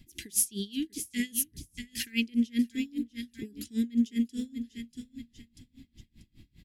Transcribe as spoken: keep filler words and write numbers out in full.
perceived as kind and gentle, or calm and gentle,